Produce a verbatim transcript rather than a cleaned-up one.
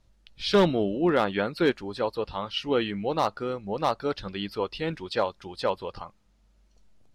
圣母污染原罪主教座堂是位于摩纳哥摩纳哥城的一座天主教主教座堂。